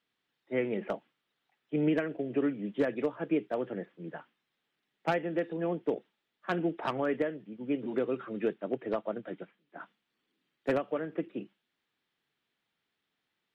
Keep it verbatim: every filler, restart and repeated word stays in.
대응해서 긴밀한 공조를 유지하기로 합의했다고 전했습니다. 바이든 대통령은 또 한국 방어에 대한 미국의 노력을 강조했다고 백악관은 밝혔습니다. 백악관은 특히